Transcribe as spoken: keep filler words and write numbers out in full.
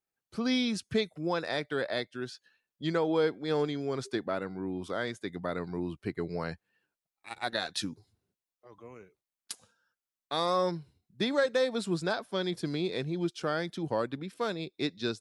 Please pick one actor or actress. You know what? We don't even want to stick by them rules. I ain't sticking by them rules picking one. I, I got two. Oh, go ahead. Um, D. Ray Davis was not funny to me, and he was trying too hard to be funny. It just